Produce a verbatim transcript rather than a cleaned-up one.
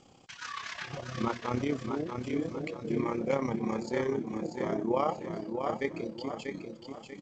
M'attendez-vous, m'attendez-vous, demanda mademoiselle, mademoiselle Loi, avec un kit, avec un kit.